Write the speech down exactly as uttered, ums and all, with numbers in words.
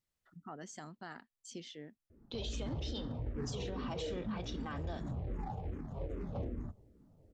很好的想法。其实对选品其实还是还挺难的。